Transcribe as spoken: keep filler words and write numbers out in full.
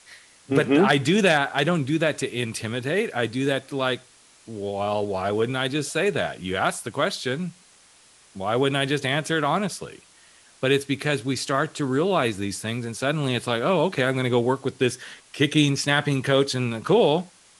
But mm-hmm. I do that. I don't do that to intimidate. I do that to like, well, why wouldn't I just say that? You asked the question. Why wouldn't I just answer it honestly? But it's because we start to realize these things and suddenly it's like, oh, okay, I'm going to go work with this kicking, snapping coach and cool.